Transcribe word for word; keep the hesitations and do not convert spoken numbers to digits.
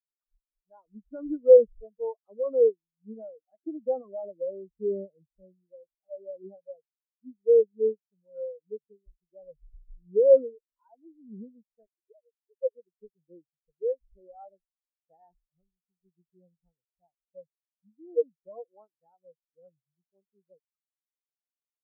Now, this comes in really simple. I want to, you know, I could have done a lot of layers here and saying, you know, oh yeah, we have like these road loops and we're mixing them together. Really, I didn't hear this stuff together. It's like with a chicken bake. It's a very chaotic, fast, one hundred fifty B P M kind of track. So you really don't want that much drum. You just want these like